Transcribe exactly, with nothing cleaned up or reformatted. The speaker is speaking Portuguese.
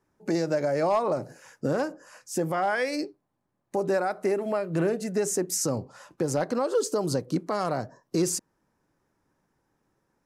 da gaiola, né, você vai, poderá ter uma grande decepção. Apesar que nós não estamos aqui para esse